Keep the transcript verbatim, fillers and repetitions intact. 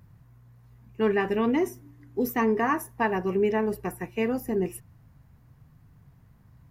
Los ladrones usan gas para dormir a los pasajeros en el